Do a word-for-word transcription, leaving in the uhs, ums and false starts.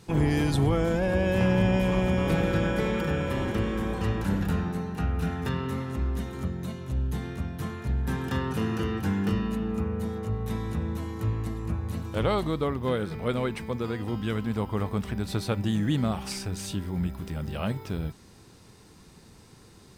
His way. Hello good old boys, Bruno Richpond avec vous, bienvenue dans Color Country de ce samedi huit mars. Si vous m'écoutez en direct,